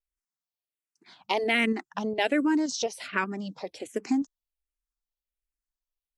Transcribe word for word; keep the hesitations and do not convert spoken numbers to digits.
And then another one is just how many participants